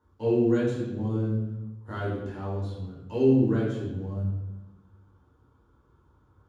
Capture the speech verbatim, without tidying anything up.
O wretched one, cried the talisman. O wretched one.